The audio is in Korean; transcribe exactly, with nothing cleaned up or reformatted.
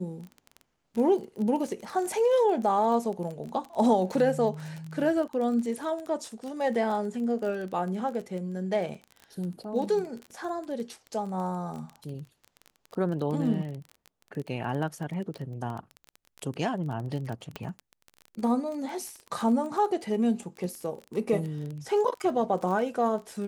어. 모르 모르겠어요. 한 생명을 낳아서 그런 건가? 어 그래서 음. 그래서 그런지 삶과 죽음에 대한 생각을 많이 하게 됐는데 진짜? 모든 사람들이 죽잖아. 그치. 그러면 응. 너는 그게 안락사를 해도 된다 쪽이야? 아니면 안 된다 쪽이야? 나는 했, 가능하게 되면 좋겠어. 이렇게 음, 생각해봐봐. 나이가 들,